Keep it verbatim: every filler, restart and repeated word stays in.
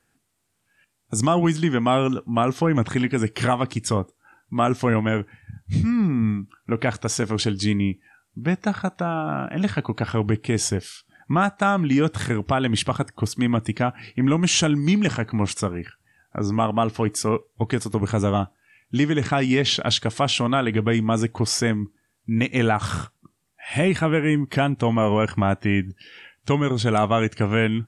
אז מר ויזלי ומר מאלפוי מתחיל כזה קרב הקיצות. מאלפוי אומר, hmm, לוקח את הספר של ג'יני, בטח אתה, אין לך כל כך הרבה כסף. מה הטעם להיות חרפה למשפחת קוסמים עתיקה, אם לא משלמים לך כמו שצריך? אז מר מאלפוי עוקץ אותו בחזרה. לי ולך יש השקפה שונה לגבי מה זה קוסם נאלח. היי hey, חברים, כאן תומר רוח מעתיד. תומר של העבר התכוון,